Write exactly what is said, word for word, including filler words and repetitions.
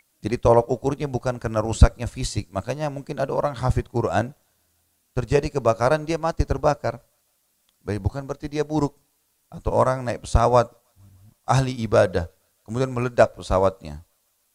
Jadi tolak ukurnya bukan karena rusaknya fisik. Makanya mungkin ada orang hafid Quran, terjadi kebakaran dia mati terbakar. Baik, bukan berarti dia buruk. Atau orang naik pesawat ahli ibadah, kemudian meledak pesawatnya.